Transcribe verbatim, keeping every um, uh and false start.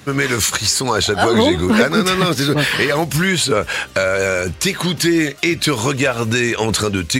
me met le frisson à chaque ah fois bon que j'écoute. Ah non, non, non. C'est... Et en plus, euh, t'écouter et te regarder en train de t'écouter.